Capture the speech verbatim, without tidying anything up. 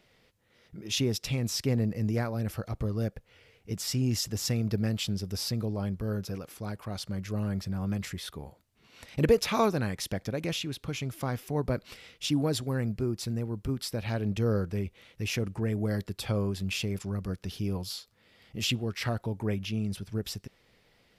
She has tan skin, and in the outline of her upper lip, it sees to the same dimensions of the single-line birds I let fly across my drawings in elementary school. And a bit taller than I expected. I guess she was pushing five foot four, but she was wearing boots, and they were boots that had endured. They they showed gray wear at the toes and shaved rubber at the heels. And she wore charcoal gray jeans with rips at the...